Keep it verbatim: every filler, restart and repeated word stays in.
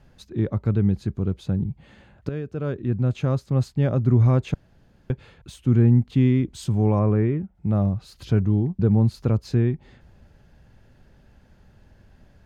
i akademici podepsaní. To je teda jedna část vlastně a druhá část. Studenti svolali na středu demonstraci